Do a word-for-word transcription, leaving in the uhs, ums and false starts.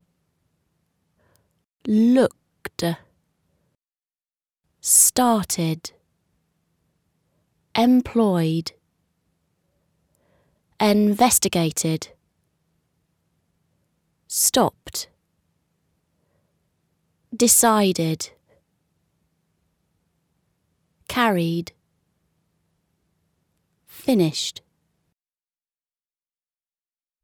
looked, started, employed, investigated, stopped, decided, carried, finished.